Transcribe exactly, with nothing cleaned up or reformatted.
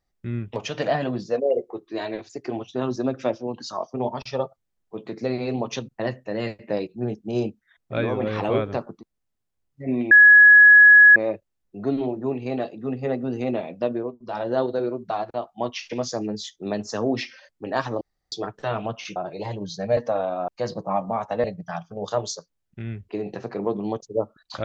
امم. ماتشات الاهلي والزمالك كنت يعني افتكر ماتشات الاهلي والزمالك في ألفين وتسعة ألفين وعشرة، كنت تلاقي ايه الماتشات ثلاثة ثلاثة اتنين اتنين، اللي هو ايوه من ايوه حلاوتها فعلا. كنت تلاقي جون وجون هنا، جون هنا جون هنا، ده بيرد على ده وده بيرد على ده. ماتش مثلا ما نس- ما انساهوش من احلى ما سمعتها، ماتش الاهلي والزمالك كاس بتاع أربعة ثلاثة بتاع ألفين وخمسة. امم. كده انت فاكر برضه الماتش ده؟